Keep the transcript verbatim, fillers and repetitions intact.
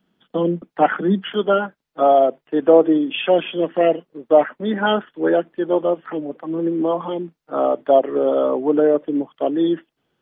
تخریب شده، تعداد شش نفر زخمی هست و یک تعداد از هموطنان ما هم در ولایات مختلف